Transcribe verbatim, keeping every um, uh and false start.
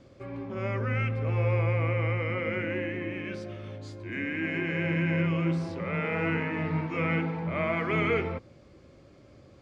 Paradise, still saying that paradise.